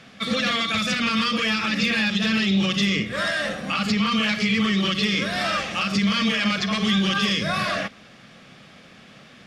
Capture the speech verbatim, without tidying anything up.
Kuja wakasema mambo ya ajira ya vijana ingojee, ati mambo ya kilimo ingojee, ati mambo ya matibabu ingojee.